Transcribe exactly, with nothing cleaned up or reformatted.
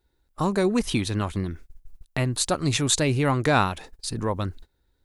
"I'll go with you to Nottingham, and Stuteley shall stay here on guard," said Robin.